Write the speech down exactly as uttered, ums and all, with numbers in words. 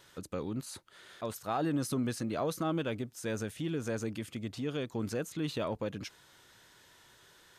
als bei uns. Australien ist so ein bisschen die Ausnahme. Da gibt es sehr, sehr viele, sehr, sehr giftige Tiere. Grundsätzlich, ja auch bei den